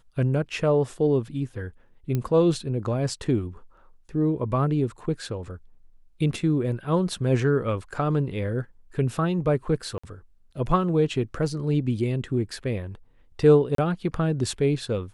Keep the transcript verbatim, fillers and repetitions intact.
a nutshell full of ether, enclosed in a glass tube, through a body of quicksilver, into an ounce measure of common air, confined by quicksilver, upon which it presently began to expand, till it occupied the space of